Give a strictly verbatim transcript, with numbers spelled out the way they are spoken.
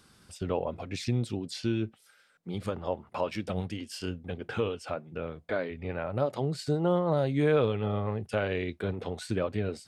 吃肉丸，跑去新竹吃米粉哦，跑去当地吃那个特产的概念啊。那同时呢，约尔呢在跟同事聊天的时